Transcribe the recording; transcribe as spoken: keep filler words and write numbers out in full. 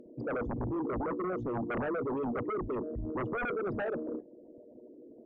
hasta los setecientos metros e intervalos de viento fuerte. Nos puede estar